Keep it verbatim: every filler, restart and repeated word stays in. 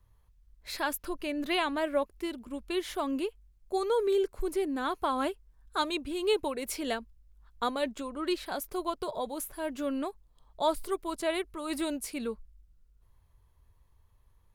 স্বাস্থ্যকেন্দ্রে আমার রক্তের গ্রুপের সঙ্গে কোনও মিল খুঁজে না পাওয়ায় আমি ভেঙে পড়েছিলাম। আমার জরুরি স্বাস্থ্যগত অবস্থার জন্য অস্ত্রোপচারের প্রয়োজন ছিল।